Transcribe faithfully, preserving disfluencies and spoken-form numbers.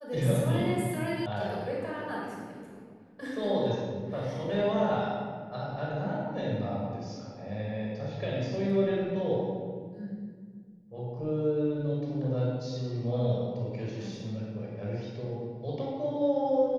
そうです。それです。それで、ちょっとこはい。れからなんですよね、いつも。そうですね。だからそれは、あ、あれ何年なんですかね。確かにそう言われると、うん。僕の友達にも東京はい。出身の人がやる人、男